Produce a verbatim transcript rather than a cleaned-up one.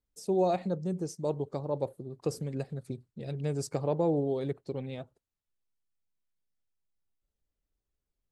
بس هو احنا بندرس برضه كهرباء في القسم اللي احنا فيه، يعني بندرس كهرباء والكترونيات.